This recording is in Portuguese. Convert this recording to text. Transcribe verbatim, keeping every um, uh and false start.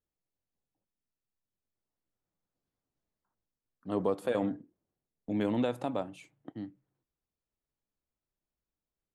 Eu boto fé. O, o meu não deve estar baixo. Hum.